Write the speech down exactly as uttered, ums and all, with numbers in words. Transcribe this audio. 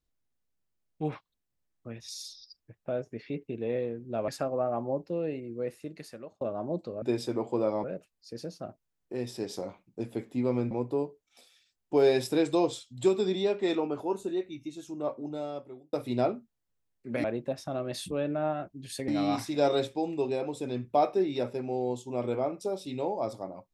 Uf, pues esta es difícil, ¿eh? La es algo de Agamotto y voy a decir que es el ojo de Agamotto. A Es el ojo de Agamotto. ver, si es esa. Es esa, efectivamente, Moto. Pues tres dos. Yo te diría que lo mejor sería que hicieses una, una pregunta final. Venga, ahorita esa no me suena. Yo sé que Y nada. si la respondo, quedamos en empate y hacemos una revancha. Si no, has ganado.